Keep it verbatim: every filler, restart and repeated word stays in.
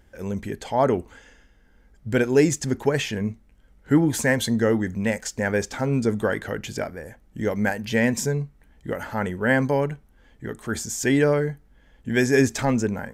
Olympia title. But it leads to the question, who will Samson go with next? Now, there's tons of great coaches out there. You got Matt Jansen, you got Hani Rambod, you got Chris Aceto. There's, there's tons of names.